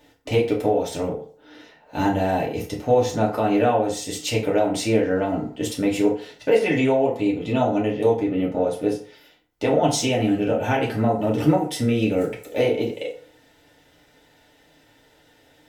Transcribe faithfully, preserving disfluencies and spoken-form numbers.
take the poster out. And uh, if the post's not gone, you'd always just check around, see it around, just to make sure, especially the old people, you know, when the old people in your post, because they won't see anyone, they don't hardly come out. Now, they come out to me, or it, it,